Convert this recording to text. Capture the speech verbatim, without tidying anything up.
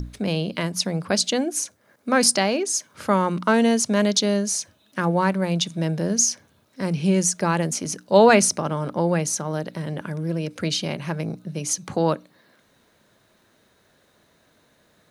me answering questions most days from owners, managers, our wide range of members, and his guidance is always spot on, always solid, and I really appreciate having the support